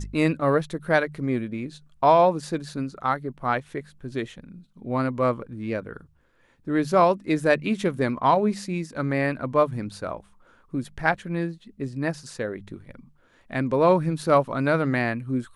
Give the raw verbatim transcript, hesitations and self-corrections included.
In aristocratic communities, all the citizens occupy fixed positions, one above the other. The result is that each of them always sees a man above himself, whose patronage is necessary to him, and below himself another man whose